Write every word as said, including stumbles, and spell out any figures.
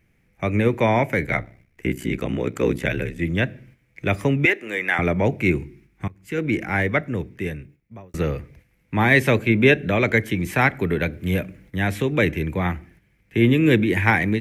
Hoặc nếu có phải gặp thì chỉ có mỗi câu trả lời duy nhất là không biết người nào là Báu Cừu hoặc chưa bị ai bắt nộp tiền bao giờ. Mãi sau khi biết đó là các trinh sát của đội đặc nhiệm nhà số bảy Thiền Quang thì những người bị hại mới